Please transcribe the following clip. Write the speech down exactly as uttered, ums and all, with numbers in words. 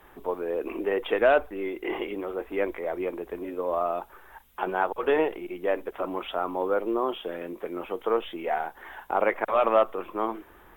de, de Cherat y, y nos decían que habían detenido a, a Nagore, y ya empezamos a movernos eh, entre nosotros y a, a recabar datos, ¿no?